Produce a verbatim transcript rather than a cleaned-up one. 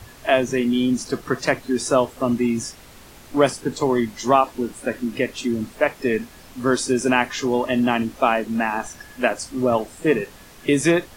as a means to protect yourself from these respiratory droplets that can get you infected versus an actual N ninety-five mask that's well fitted? Is it